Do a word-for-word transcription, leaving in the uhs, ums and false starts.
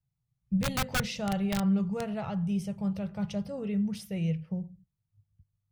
Billi kull xahar jagħmlu gwerra qaddisa kontra l-kaċċaturi mhux se jirbħu.